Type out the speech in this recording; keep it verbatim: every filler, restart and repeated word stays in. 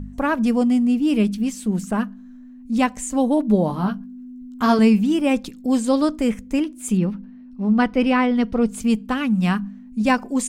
Справді вони не вірять в Ісуса як свого Бога, але вірять у золотих тельців, в матеріальне процвітання як у